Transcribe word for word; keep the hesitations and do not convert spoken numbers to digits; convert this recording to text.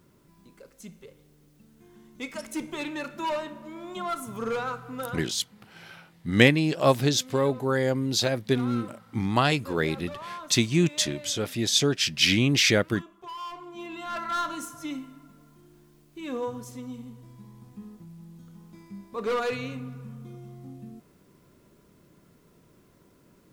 И как теперь? И как теперь мертво невозвратно. Many of his programs have been migrated to YouTube. So if you search Jean Shepherd, поговорим